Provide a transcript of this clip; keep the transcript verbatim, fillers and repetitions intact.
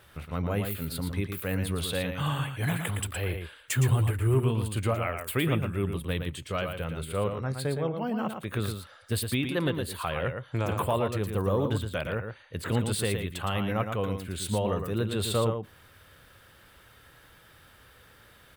But my wife and some people, friends were saying, oh, you're not going to pay two hundred rubles to drive, or three hundred rubles maybe to drive down this road. And I'd say, well, why not? Because the speed limit is higher, no. the quality of the road is better, it's going to save you time, you're not going through smaller villages. So